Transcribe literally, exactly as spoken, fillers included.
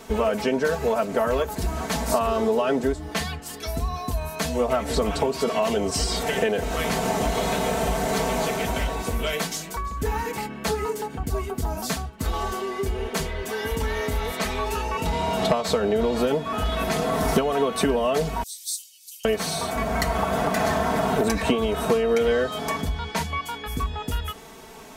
Uh, ginger, we'll have garlic, um, the lime juice. We'll have some toasted almonds in it. Toss our noodles in. Don't want to go too long. Nice zucchini flavor there.